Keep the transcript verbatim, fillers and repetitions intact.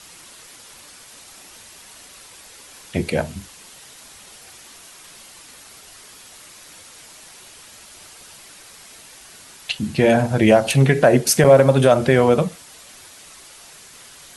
ठीक है। ठीक है, रिएक्शन के टाइप्स के बारे में तो जानते ही होगे तो।